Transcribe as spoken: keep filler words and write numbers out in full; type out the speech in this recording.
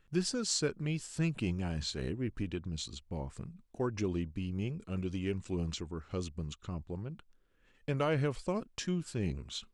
"This has set me thinking, I say," repeated Missus Boffin, cordially beaming under the influence of her husband's compliment. "And I have thought two things.